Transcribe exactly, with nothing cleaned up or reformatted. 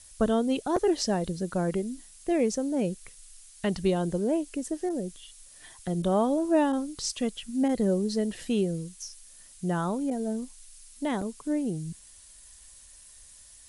But on the other side of the garden there is a lake, and beyond the lake is a village, and all around stretch meadows and fields, now yellow, now green.